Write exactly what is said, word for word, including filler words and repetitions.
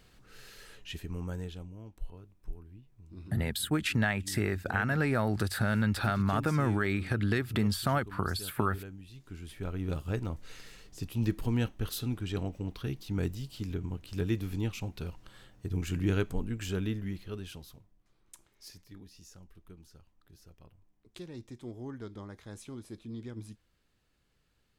An Ipswich native, Annalie Alderton, and her mother Marie had lived in Cyprus for a C'est une des premières personnes que j'ai rencontrées qui m'a dit qu'il, qu'il allait devenir chanteur. Et donc je lui ai répondu que j'allais lui écrire des chansons. C'était aussi simple comme ça, que ça, pardon. Quel a été ton rôle dans la création de cet univers musical ?